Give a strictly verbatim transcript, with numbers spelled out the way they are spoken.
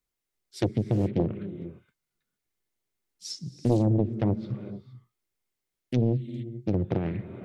se quita la torre, le da un vistazo y lo trae.